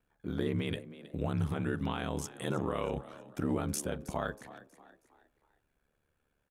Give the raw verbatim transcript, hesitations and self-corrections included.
They made it one hundred miles in a row through Umstead Park.